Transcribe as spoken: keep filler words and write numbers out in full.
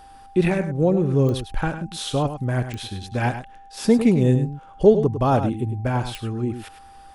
It had one of those patent soft mattresses that, sinking in, hold the body in bas relief.